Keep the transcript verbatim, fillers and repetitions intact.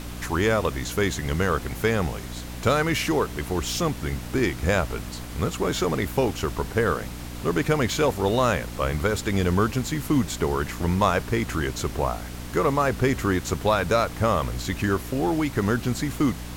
realities facing American families. Time is short before something big happens, and that's why so many folks are preparing. They're becoming self-reliant by investing in emergency food storage from My Patriot Supply. Go to my patriot supply dot com and secure four-week emergency food.